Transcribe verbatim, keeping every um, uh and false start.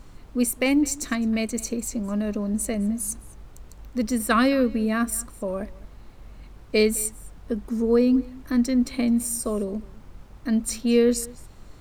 We spend time meditating on our own sins. The desire we ask for is a growing and intense sorrow and tears